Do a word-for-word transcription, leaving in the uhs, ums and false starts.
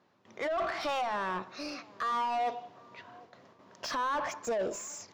Look here, I took this.